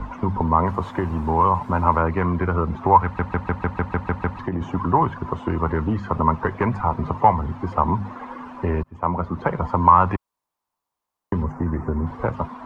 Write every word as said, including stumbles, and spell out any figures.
nu på mange forskellige måder. Man har været igennem det, der hedder den store forskellige psykologiske forsøg, hvor det viser, at når man gentager den, så får man ikke det samme, de samme resultater, så meget det måske i virkeligheden ikke passer.